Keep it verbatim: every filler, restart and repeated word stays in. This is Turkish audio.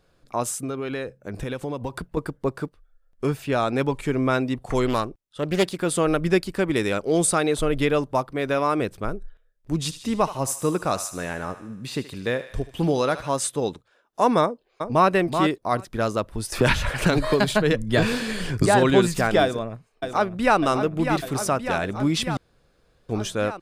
aslında böyle hani telefona bakıp bakıp bakıp öf ya ne bakıyorum ben deyip koyman. Sonra bir dakika sonra bir dakika bile değil yani on saniye sonra geri alıp bakmaya devam etmen. Bu ciddi bir hastalık aslında yani bir şekilde toplum olarak hasta olduk. Ama madem ki artık biraz daha pozitif yerlerden konuşmaya gel. zorluyoruz kendimizi. Gel bana. Abi bir yandan da bu bir fırsat yani. Bu iş bir sonuçta